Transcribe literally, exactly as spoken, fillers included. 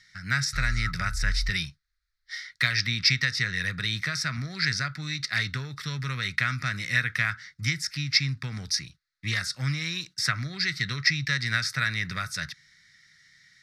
na strane dvadsaťtri. Každý čitateľ rebríka sa môže zapojiť aj do októbrovej kampane er ká Detský čin pomoci. Viac o nej sa môžete dočítať na strane dvadsať.